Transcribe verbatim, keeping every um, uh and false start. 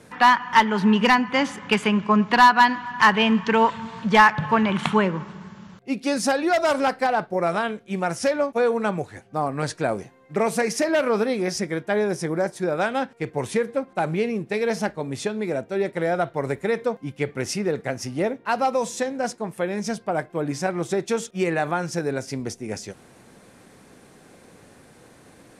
A los migrantes que se encontraban adentro ya con el fuego. Y quien salió a dar la cara por Adán y Marcelo fue una mujer. No, no es Claudia. Rosa Isela Rodríguez, secretaria de Seguridad Ciudadana, que por cierto también integra esa comisión migratoria creada por decreto y que preside el canciller, ha dado sendas conferencias para actualizar los hechos y el avance de las investigaciones.